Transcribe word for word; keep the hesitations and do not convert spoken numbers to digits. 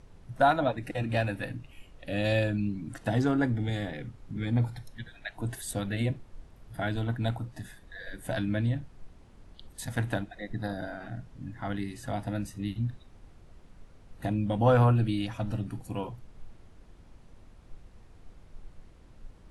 طلعنا بعد كده رجعنا تاني. آم، كنت عايز اقول لك، بما بما انك كنت بتقول انك كنت في السعوديه، فعايز اقول لك ان انا كنت في في المانيا. سافرت المانيا كده من حوالي سبع ثمان سنين. كان بابايا هو اللي بيحضر الدكتوراه.